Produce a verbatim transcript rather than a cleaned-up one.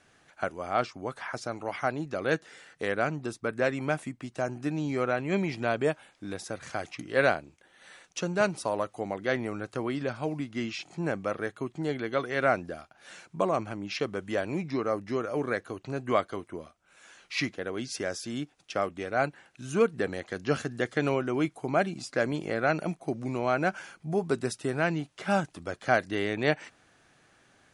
هەروەهاش وەک حەسەن ڕۆحانی دەڵێت ئێران دەستبەرداری مافی پیتاندنی یۆرانیۆمیش نابێ لەسەر خاچی ئێران. چەندان ساڵە کۆمەلگای نێونەتەوەیی لە هەوڵی گەیشتنە بە ڕێکەوتنێک لەگەڵ ئێراندا، بەڵام هەمیشە بە بیانووی جۆرا و جۆر ئەو ڕێکەوتنە دواکەوتووە. شیکەرەوەی سیاسی چاودێران زۆر دەمێکە جەخت دەکەنەوە لەوەی کۆماری ئیسلامی ئێران ئەم کۆبوونەوانە بۆ بەدەستێنانی کات بەکاردەهێنێ